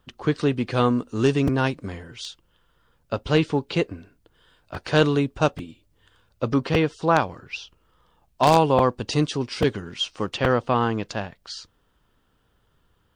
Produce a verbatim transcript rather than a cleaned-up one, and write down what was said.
quickly become living nightmares. A playful kitten, a cuddly puppy, a bouquet of flowers, all are potential triggers for terrifying attacks.